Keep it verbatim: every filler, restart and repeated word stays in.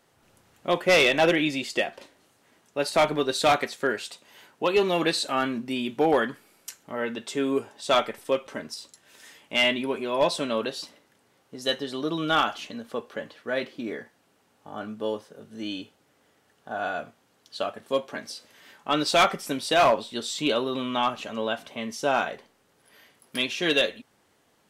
Okay, another easy step. Let's talk about the sockets first. What you'll notice on the board are the two socket footprints. And you, what you'll also notice is that there's a little notch in the footprint right here on both of the uh, socket footprints. On the sockets themselves, you'll see a little notch on the left-hand side. Make sure that